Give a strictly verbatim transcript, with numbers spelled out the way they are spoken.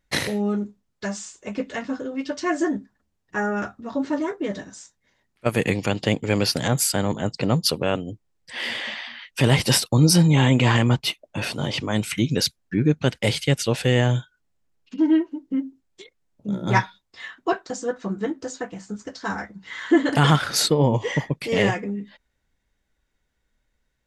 Und das ergibt einfach irgendwie total Sinn. Aber warum verlernen wir das? Weil wir irgendwann denken, wir müssen ernst sein, um ernst genommen zu werden. Vielleicht ist Unsinn ja ein geheimer Türöffner. Ich meine, fliegendes Bügelbrett, echt jetzt, Sophia? Äh, Ja, und das wird vom Wind des Vergessens getragen. ach so, Ja, okay. genau.